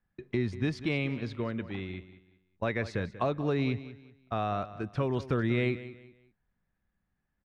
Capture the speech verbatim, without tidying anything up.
is this game is going to be, like I said, ugly. Uh, the total's thirty-eight.